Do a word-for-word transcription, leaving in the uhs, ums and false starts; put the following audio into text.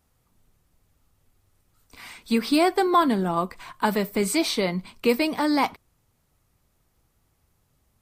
You hear the monologue of a physician giving a lecture.